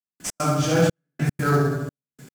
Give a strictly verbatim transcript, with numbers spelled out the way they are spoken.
some judgment if they're